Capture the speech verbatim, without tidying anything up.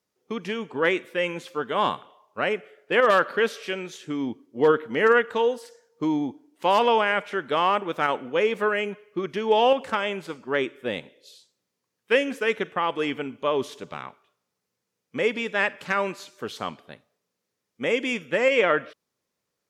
who do great things for God, right? There are Christians who work miracles, who follow after God without wavering, who do all kinds of great things, things they could probably even boast about. Maybe that counts for something. Maybe they are